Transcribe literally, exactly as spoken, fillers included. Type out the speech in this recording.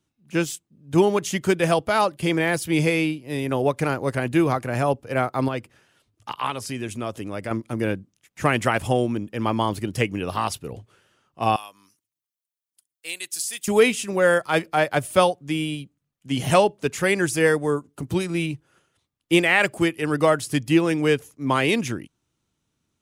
just doing what she could to help out, came and asked me, hey, you know, what can I what can I do? How can I help? And I, I'm like, honestly, there's nothing. Like, I'm I'm going to try and drive home, and, and my mom's going to take me to the hospital. Um, and it's a situation where I, I, I felt the the help, the trainers there were completely inadequate in regards to dealing with my injury.